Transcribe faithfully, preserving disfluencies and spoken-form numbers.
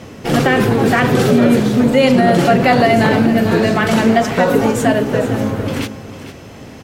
تعرفوا تعرفوا بلدان تبارك الله أنا من المعنى عندنا شحال في صارت